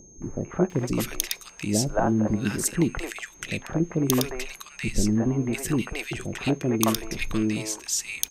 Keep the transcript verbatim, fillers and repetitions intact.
If I click on this, that's an individual clip. If I click on this, it's an individual clip. If I click on this, the same.